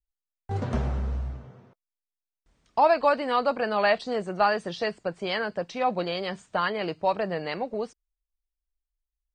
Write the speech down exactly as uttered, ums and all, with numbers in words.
Ove godine odobreno lečenje za dvadeset šest pacijenata čije oboljenja, stanja ili povrede ne mogu